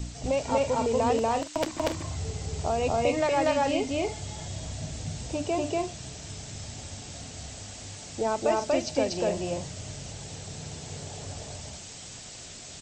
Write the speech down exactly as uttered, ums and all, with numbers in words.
मैं आपको मिला मिला और एक पिन लगा लीजिए। ठीक है ठीक है, यहाँ पर स्टिच कर दिए।